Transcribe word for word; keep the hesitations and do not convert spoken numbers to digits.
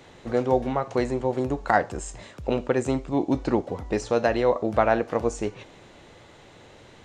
jogando alguma coisa envolvendo cartas, como por exemplo o truco. A pessoa daria o baralho pra você